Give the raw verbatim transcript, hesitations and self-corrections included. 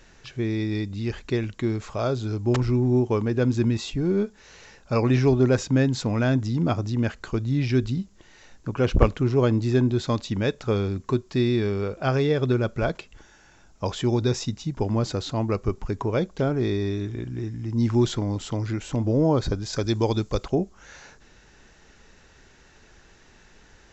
Je vais dire quelques phrases. Bonjour, mesdames et messieurs. Alors, les jours de la semaine sont lundi, mardi, mercredi, jeudi. Donc là, je parle toujours à une dizaine de centimètres, euh, côté euh, arrière de la plaque. Alors, sur Audacity, pour moi, ça semble à peu près correct. Hein. Les, les, les niveaux sont, sont, sont bons, ça ne déborde pas trop.